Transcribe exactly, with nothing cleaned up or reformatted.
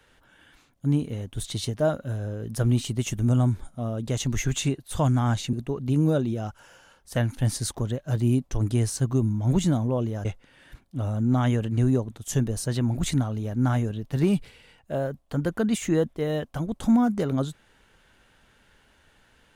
아니 두스체체다 잠니치데 추드멜람 야친 부슈치 초나 심도 딩웰이야 샌프란시스코레 아리 동게 서구 망구지나 로리아 나요 뉴욕도 춘베 사제 망구치나리아 나요 들이 단다까지 쉬었대 당고 토마델 가서